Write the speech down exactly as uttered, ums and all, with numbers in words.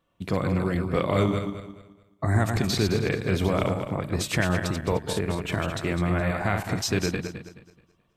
he got in the ring, but I, I have considered it as well, like this charity boxing or charity M M A. I have considered it.